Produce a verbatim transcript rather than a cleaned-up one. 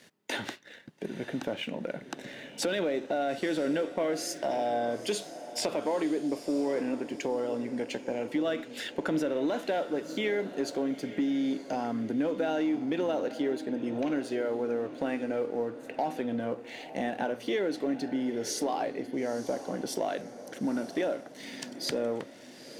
Bit of a confessional there. So anyway, uh, here's our note parse. Uh, just stuff I've already written before in another tutorial, and you can go check that out if you like. What comes out of the left outlet here is going to be um, the note value. Middle outlet here is going to be one or zero, whether we're playing a note or offing a note. And out of here is going to be the slide, if we are in fact going to slide from one note to the other. So